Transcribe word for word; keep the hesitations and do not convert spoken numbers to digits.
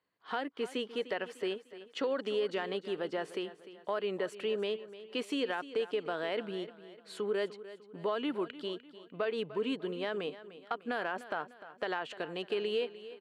ہر کسی کی طرف سے چھوڑ دیے جانے کی وجہ سے اور انڈسٹری میں کسی رابطے کے بغیر بھی سورج بالی ووڈ کی بڑی بری دنیا میں اپنا راستہ تلاش کرنے کے لیے